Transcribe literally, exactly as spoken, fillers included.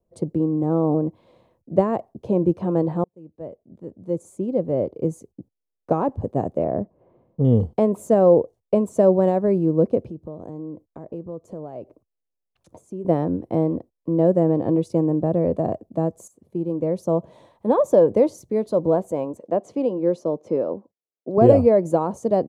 to be known, that can become unhealthy. But the, the seed of it is God put that there. Mm. And so, and so whenever you look at people and are able to like see them and know them and understand them better, that that's feeding their soul. And also there's spiritual blessings that's feeding your soul too. Whether yeah. you're exhausted at